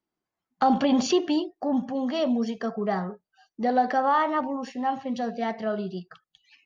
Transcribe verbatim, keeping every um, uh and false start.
En principi compongué música coral, de la que va anar evolucionant fins al teatre líric.